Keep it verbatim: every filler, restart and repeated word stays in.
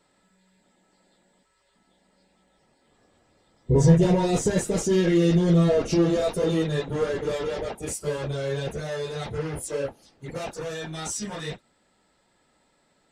Presentiamo la sesta serie, in uno Giulia Tolin, in due Gloria Battistone, in tre Elena Peruzzo, in quattro Emma Simoni.